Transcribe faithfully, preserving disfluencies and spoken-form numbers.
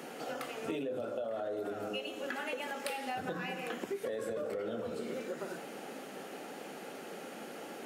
Sí, le faltaba aire. Que ni pulmones ya no pueden dar más aire. Ese es el problema.